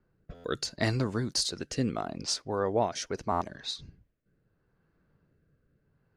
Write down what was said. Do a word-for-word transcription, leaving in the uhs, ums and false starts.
The port and the routes to the tin mines were awash with miners.